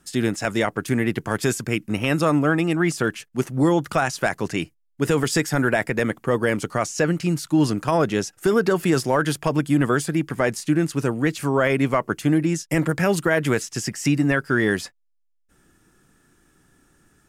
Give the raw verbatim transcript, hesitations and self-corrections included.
Students have the opportunity to participate in hands-on learning and research with world-class faculty. With over six hundred academic programs across seventeen schools and colleges, Philadelphia's largest public university provides students with a rich variety of opportunities and propels graduates to succeed in their careers.